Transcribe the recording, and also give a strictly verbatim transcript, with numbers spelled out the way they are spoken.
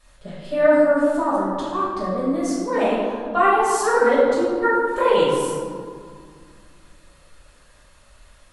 To hear her father talk to him in this way by a servant to her face.